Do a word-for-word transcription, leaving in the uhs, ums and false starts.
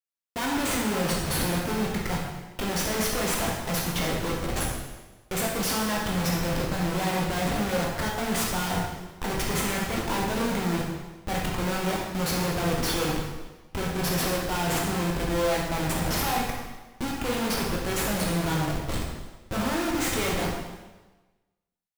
¿Cuándo es una persona política que no está dispuesta a escuchar el podcast? Esa persona que nos encuentra familiares va a defender a capa de espada al expresidente Álvaro Uribe para que Colombia no se vuelva a Venezuela, que el proceso de paz no intervenga al país de las FARC y que los que protestan son bandos.